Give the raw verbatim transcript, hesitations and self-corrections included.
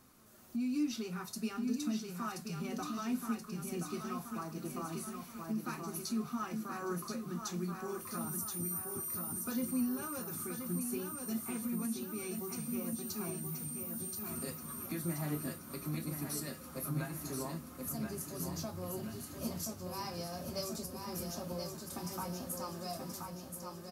You usually have to be under twenty-five to hear the high frequencies given off by the device. In fact, it's too high for our equipment to rebroadcast. But if we lower the frequency, then everyone should be able to hear the tone. It gives me a headache. It can make me feel sick if I'm left too long. If somebody's causing trouble in a particular area, they will just be causing trouble twenty-five minutes down the road.